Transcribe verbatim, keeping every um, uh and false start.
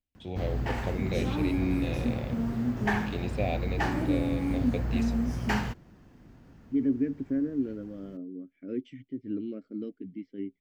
صورة وفي القرن العشرين آه، الكنيسة أعلنت آه، إنها قديسة. ايه ده بجد فعلا؟ انا ما ما حاولتش حته اللي هم خلوها قديسه دي.